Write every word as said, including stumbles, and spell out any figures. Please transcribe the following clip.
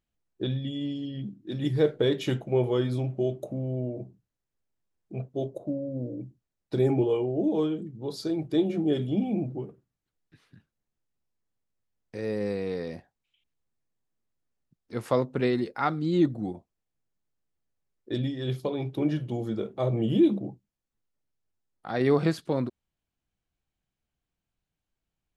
ele, ele repete com uma voz um pouco, um pouco trêmula. Oi, você entende minha língua? É, eu falo pra ele, amigo. Ele, ele fala em tom de dúvida. Amigo? Aí eu respondo,